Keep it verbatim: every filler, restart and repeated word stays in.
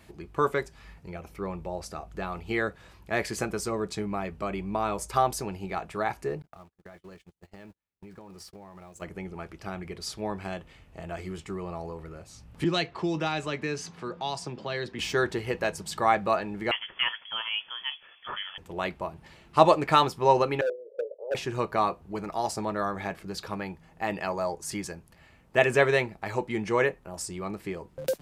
will be perfect. And you got a throw and ball stop down here. I actually sent this over to my buddy Miles Thompson when he got drafted. Um, congratulations to him. He's going to Swarm, and I was like, I think it might be time to get a Swarm head, and uh, he was drooling all over this. If you like cool dies like this for awesome players, be sure to hit that subscribe button. If you got the like button. How about in the comments below, let me know if I should hook up with an awesome Under Armour head for this coming N L L season. That is everything. I hope you enjoyed it, and I'll see you on the field.